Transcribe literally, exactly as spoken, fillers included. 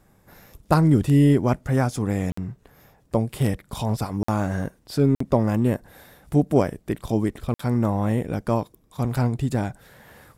ตั้งอยู่ที่วัดพระยาสุเรนตรงเขตคลองสามวาซึ่งตรงนั้นเนี่ยผู้ป่วยติดโควิดค่อนข้างน้อยแล้วก็ค่อนข้างที่จะ